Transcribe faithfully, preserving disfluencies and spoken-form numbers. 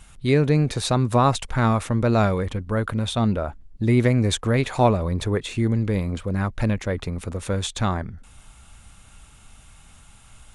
Yielding to some vast power from below, it had broken asunder, leaving this great hollow into which human beings were now penetrating for the first time.